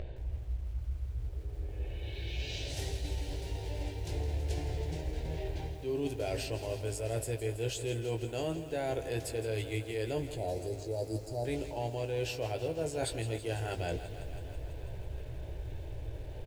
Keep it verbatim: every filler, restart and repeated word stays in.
درود بر شما. وزارت بهداشت لبنان در اطلاعیه اعلام کرده جدیدترین آمار شهدا و زخمی‌های حمل